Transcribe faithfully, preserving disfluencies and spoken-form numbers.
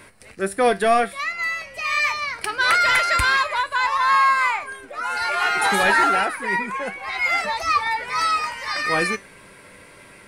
Let's go, Josh. Come on, Josh. Come on, Joshua. One by one. Why is he laughing? Why is it?